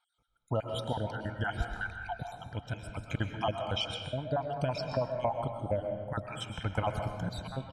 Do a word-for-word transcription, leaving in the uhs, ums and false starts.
скоро нали бях пътен в Мадрид, ще спомням тази така палка, която е супер градска Тесла.